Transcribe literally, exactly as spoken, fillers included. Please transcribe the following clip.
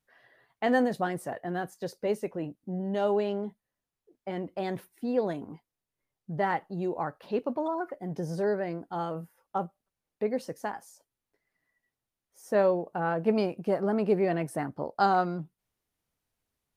And then there's mindset. And that's just basically knowing and, and feeling that you are capable of and deserving of, of bigger success. So uh, give me, get, let me give you an example. Um,